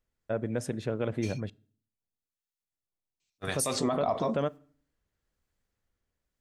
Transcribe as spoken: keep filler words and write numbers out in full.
بالناس اللي شغاله فيها، مش ما بيحصلش معاك خدتوا اعطال؟ تمن.